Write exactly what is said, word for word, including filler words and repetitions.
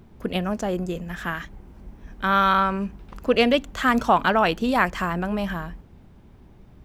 คุณเอ็มต้องใจเย็นๆนะคะคุณเอ็มได้ทานของอร่อยที่อยากทานบ้างไหมคะ